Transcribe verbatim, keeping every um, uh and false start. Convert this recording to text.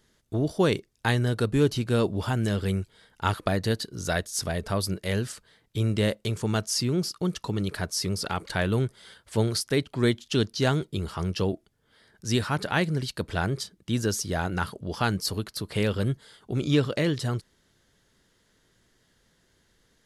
Wu Hui, eine gebürtige Wuhanerin, arbeitet seit zweitausendelf in der Informations- und Kommunikationsabteilung von State Grid Zhejiang in Hangzhou. Sie hat eigentlich geplant, dieses Jahr nach Wuhan zurückzukehren, um ihre Eltern